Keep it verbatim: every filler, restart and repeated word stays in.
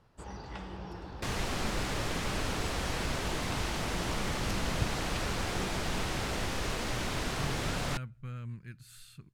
Um, it's